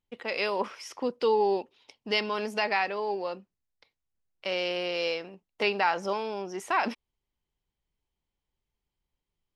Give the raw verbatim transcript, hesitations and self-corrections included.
Eu escuto Demônios da Garoa, é, Trem das Onze, sabe?